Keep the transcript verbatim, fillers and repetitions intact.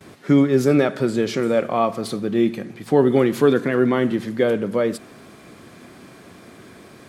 who is in that position or that office of the deacon. Before we go any further, can I remind you, if you've got a device,